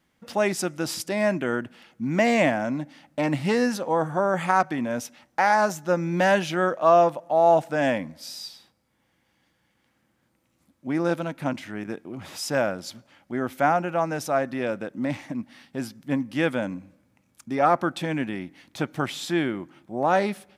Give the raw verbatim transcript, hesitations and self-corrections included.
place of the standard, man and his or her happiness as the measure of all things. We live in a country that says we were founded on this idea that man has been given the opportunity to pursue life